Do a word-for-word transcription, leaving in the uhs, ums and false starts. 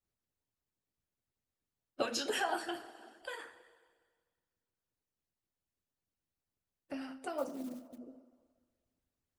我知道，啊，但我真的